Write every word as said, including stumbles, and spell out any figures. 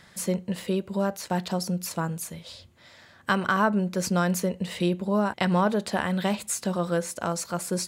neunzehnten Februar zweitausendzwanzig. Am Abend des neunzehnten Februar ermordete ein Rechtsterrorist aus rassistischen